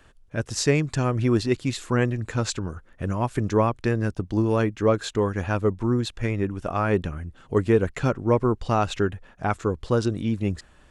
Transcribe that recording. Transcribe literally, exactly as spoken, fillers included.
At the same time, he was Icky's friend and customer, and often dropped in at the Blue Light drugstore to have a bruise painted with iodine or get a cut rubber plastered after a pleasant evening.